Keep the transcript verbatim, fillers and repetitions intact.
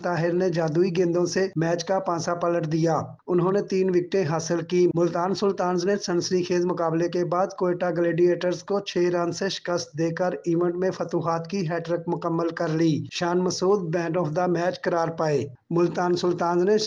ताहिर ने जादुई गेंदों से मैच का पांसा पलट दिया। उन्होंने तीन विकेटें हासिल की। मुल्तान सुल्तान्स ने सनसनीखेज मुकाबले के बाद कोयटा ग्लैडिएटर्स को छह रन से शिकस्त देकर इवेंट में फतुहात की हैट्रिक मुकम्मल कर ली। Shan Masood man of the match करार पाए। मुल्तान सुल्तान्स ने